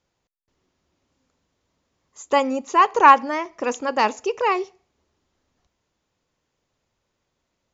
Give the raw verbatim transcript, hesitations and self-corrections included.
станица отрадная краснодарский край